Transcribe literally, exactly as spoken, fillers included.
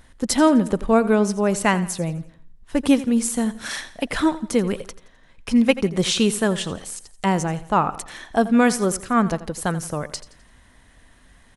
the tone of the poor girl's voice answering, "Forgive me, sir, I can't do it," convicted the she-socialist, as I thought, of merciless conduct of some sort.